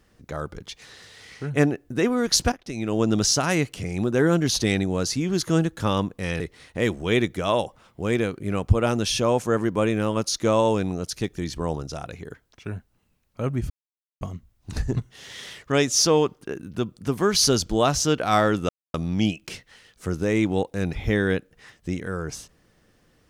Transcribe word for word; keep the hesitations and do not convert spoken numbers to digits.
garbage. Sure. And they were expecting, you know, when the Messiah came, their understanding was he was going to come and, hey, way to go. Way to, you know, put on the show for everybody. Now let's go and let's kick these Romans out of here. Sure. That would be fun. Right. So the, the verse says, blessed are the meek, for they will inherit the earth.